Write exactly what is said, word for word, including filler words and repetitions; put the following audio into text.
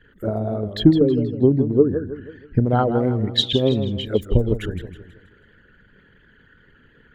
uh, to a wounded warrior. Him and I were in an exchange of poetry.